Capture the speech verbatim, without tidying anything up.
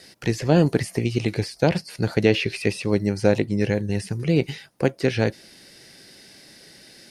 Призываем представителей государств, находящихся сегодня в зале Генеральной Ассамблеи, поддержать